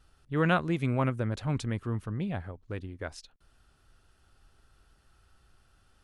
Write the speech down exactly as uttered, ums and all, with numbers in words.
You are not leaving one of them at home to make room for me, I hope, Lady Augusta.